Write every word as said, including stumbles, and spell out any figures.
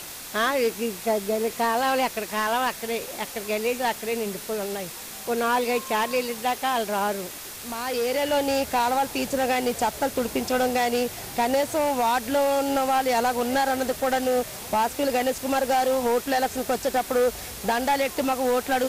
కాలువలు ఎక్కడ కాలువ అక్కడే ఎక్కడ గలీజులు అక్కడే నిండిపోయి ఉన్నాయి. ఓ నాలుగైదు సార్లు వెళ్ళేదాకా వాళ్ళు రారు. మా ఏరియాలోని కాలువలు తీర్చడం కానీ చెత్తలు తుడిపించడం కానీ కనీసం వార్డులో ఉన్న వాళ్ళు ఎలాగ ఉన్నారన్నది కూడాను వాసుపల్లి గణేష్ కుమార్ గారు ఓట్లు ఎలక్షన్కి వచ్చేటప్పుడు దండాలు ఎట్టి మాకు ఓట్లు అడుగు